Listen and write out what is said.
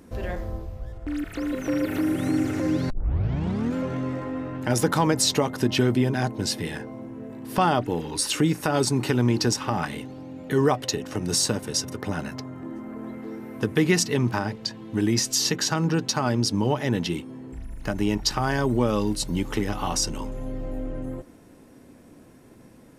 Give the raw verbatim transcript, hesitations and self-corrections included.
Bitter. As the comet struck the Jovian atmosphere, fireballs three thousand kilometers high erupted from the surface of the planet. The biggest impact released six hundred times more energy than the entire world's nuclear arsenal.